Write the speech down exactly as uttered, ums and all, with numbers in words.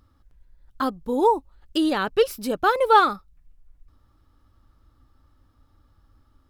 అబ్బో, ఈ ఆపిల్స్ జపానువా?